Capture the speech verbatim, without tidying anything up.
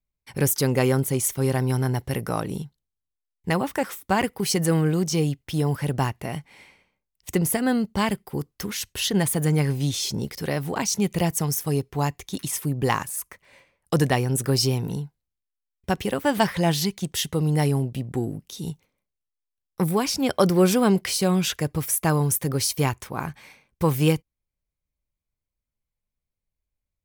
rozciągającej swoje ramiona na pergoli. Na ławkach w parku siedzą ludzie i piją herbatę. W tym samym parku, tuż przy nasadzeniach wiśni, które właśnie tracą swoje płatki i swój blask, oddając go ziemi. Papierowe wachlarzyki przypominają bibułki. Właśnie odłożyłam książkę powstałą z tego światła, powietrza,